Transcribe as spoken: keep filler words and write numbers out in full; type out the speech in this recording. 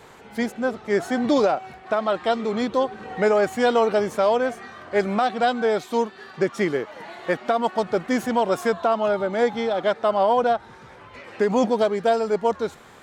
Fichtner, que sin duda está marcando un hito, me lo decían los organizadores, el más grande del sur de Chile. Estamos contentísimos, recién estábamos en el B M X, acá estamos ahora. Temuco, capital del deporte,